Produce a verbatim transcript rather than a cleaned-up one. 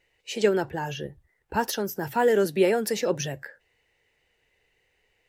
Siedział na plaży, patrząc na fale rozbijające się o brzeg.